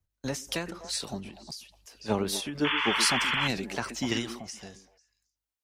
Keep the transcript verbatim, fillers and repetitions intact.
L'escadre se rendit ensuite vers le sud pour s'entraîner avec l'artillerie française.